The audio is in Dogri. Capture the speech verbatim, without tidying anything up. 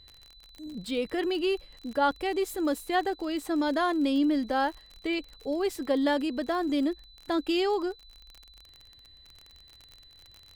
जेकर मिगी गाह्कै दी समस्या दा कोई समाधान नेईं मिलदा ऐ ते ओह् इस गल्ला गी बधांदे न तां केह् होग?